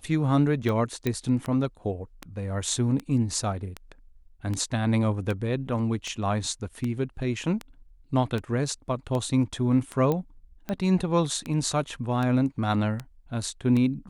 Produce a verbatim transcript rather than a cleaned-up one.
few hundred yards distant from the court, they are soon inside it, and standing over the bed on which lies the fevered patient, not at rest but tossing to and fro, at intervals in such violent manner as to need